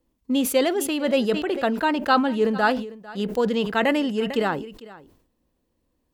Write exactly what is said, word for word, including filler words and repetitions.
நீ செலவு செய்வதை எப்படி கண்காணிக்காமல் இருந்தாய்? இப்போது நீ கடனில் இருக்கிறாய்.